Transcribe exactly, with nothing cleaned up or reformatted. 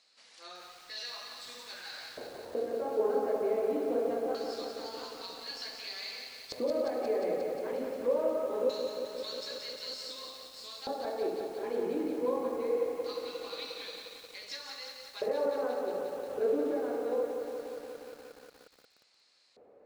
त्याच्या बाबतीत सुरू करणार आहे. तर त्याचा कोणासाठी आहे? ही स्वच्छता आपल्यासाठी आहे, स्वसाठी आहे. आणि स्व स्वच्छतेचं स्वतःसाठी आणि ही स्व म्हणजे आपलं पावित्र्य. याच्यामध्ये पर्यावरणाचं, प्रदूषणाचं